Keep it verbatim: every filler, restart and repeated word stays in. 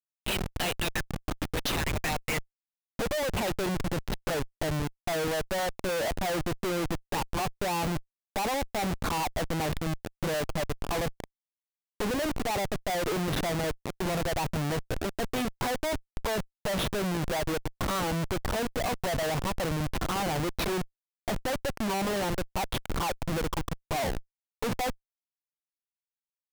in late November we were chatting about this. We've always had things to discuss, and so we're there to oppose a series of staff lockdowns that all form part of the nation's COVID policy. There's a link to that episode in the show notes if you want to go back and listen. But these protests were especially newsworthy at the time because of where they were happening in China, which is a state that's normally under such tight political control.